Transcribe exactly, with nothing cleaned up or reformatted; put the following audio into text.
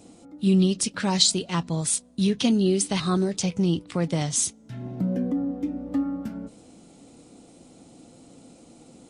You need to crush the apples. You can use the hammer technique for this.